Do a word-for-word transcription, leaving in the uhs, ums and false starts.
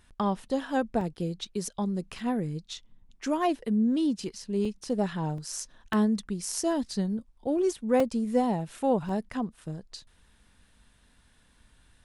After her baggage is on the carriage, drive immediately to the house and be certain all is ready there for her comfort.